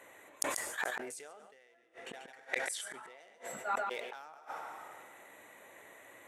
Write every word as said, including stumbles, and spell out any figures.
Réalisation de Clark Extruded et A